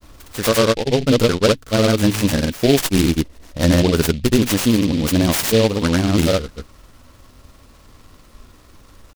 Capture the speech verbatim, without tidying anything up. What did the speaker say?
Opened up their wet cloud engine at full speed, and then with a big machine was now sailed around the Earth.